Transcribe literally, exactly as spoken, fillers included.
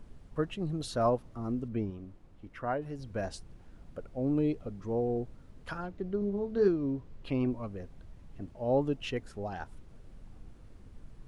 Perching himself on the beam, he tried his best, but only a droll cock-a-doodle-doo came of it, and all the chicks laughed.